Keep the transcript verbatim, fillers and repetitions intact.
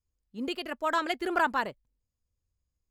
Indicator போடாமலே திரும்புறான் பாரு.